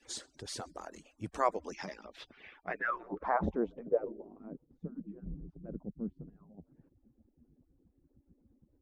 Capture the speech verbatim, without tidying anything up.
to somebody. You probably have. I know pastors do that a lot, surgeons, medical personnel.